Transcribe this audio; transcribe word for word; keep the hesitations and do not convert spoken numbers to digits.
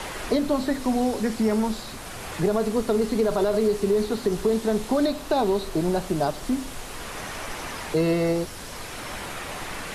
Entonces, como decíamos, Gramático establece que la palabra y el silencio se encuentran conectados en una sinapsis, eh,